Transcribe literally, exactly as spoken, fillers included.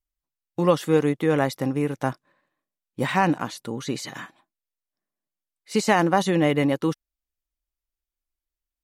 Ulos vyöryi työläisten virta, ja hän astuu sisään. Sisään väsyneiden ja tus